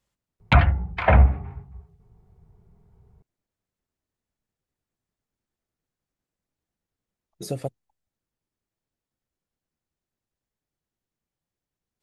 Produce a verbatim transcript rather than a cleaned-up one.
A pessoa fala,